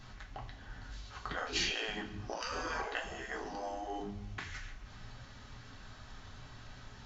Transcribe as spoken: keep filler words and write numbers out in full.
Включи Марилу.